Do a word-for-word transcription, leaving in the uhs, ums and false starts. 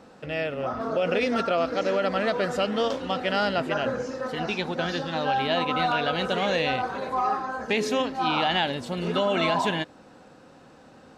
Tener buen ritmo y trabajar de buena manera pensando más que nada en la final. Sentí que justamente es una dualidad que tiene el reglamento, ¿no? De peso y ganar, son dos obligaciones.